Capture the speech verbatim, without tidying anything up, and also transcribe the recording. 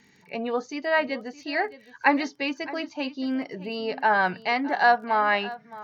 And you will see that I did this here. I'm just basically taking the um, end of my